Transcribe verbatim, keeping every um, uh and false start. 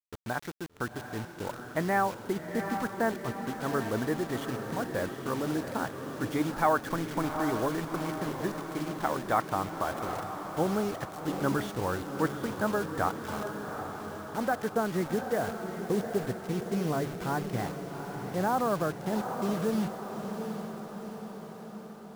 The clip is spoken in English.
mattresses purchased in-store. And now, save fifty percent on Sleep Number limited edition smart beds for a limited time. For J D Power twenty twenty-three award information, visit j d power dot com slash awards. Only at Sleep Number stores or sleep number dot com. I'm Doctor Sanjay Gupta, host of the Tasting Life podcast. In honor of our tenth season,